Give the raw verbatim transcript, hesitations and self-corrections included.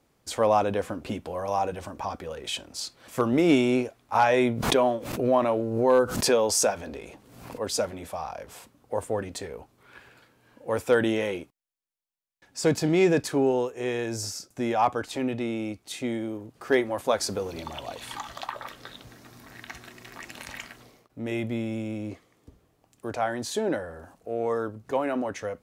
for a lot of different people or a lot of different populations. For me, I don't want to work till seventy or seventy-five or forty-two or thirty-eight. So to me, the tool is the opportunity to create more flexibility in my life. Maybe retiring sooner or going on more trips.